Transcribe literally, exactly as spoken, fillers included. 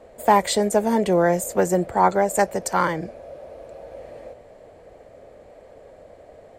factions of Honduras was in progress at the time.